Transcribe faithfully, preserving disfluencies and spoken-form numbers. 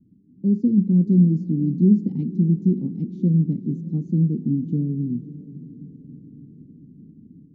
Also important is to reduce the activity or action that is causing the injury.